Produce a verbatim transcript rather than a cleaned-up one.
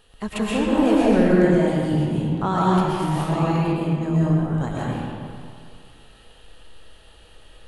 After what I have heard that evening, I confide in nobody.